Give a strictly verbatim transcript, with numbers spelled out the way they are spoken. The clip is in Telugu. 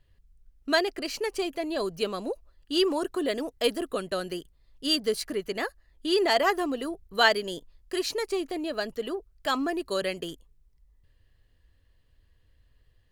మన కృష్ణ చైతన్య ఉద్యమము ఈ మూర్ఖులను ఎదుర్కొంటోంది. ఈ దుష్కృతిన ఈ నరాధములు వారిని కృష్ణ చైతన్య వంతులు కమ్మని కోరండి.